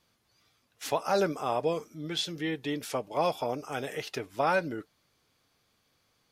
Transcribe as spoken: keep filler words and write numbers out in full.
Vor allem aber müssen wir den Verbrauchern eine echte Wahlmöglichkeit